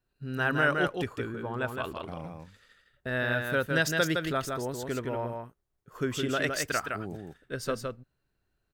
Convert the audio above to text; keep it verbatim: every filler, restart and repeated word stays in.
närmare, närmare åttiosju i vanliga fall. fall. Ja. Eh, för att för nästa viktklass då skulle vara sju kilo extra. extra. Oh. Så, så att